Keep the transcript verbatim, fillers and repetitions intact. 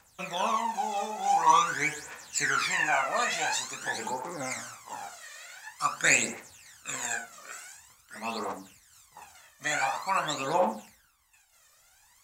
C'est le général Roger à cette époque. Après, euh, la Madelon. Mais alors, après la Madelon,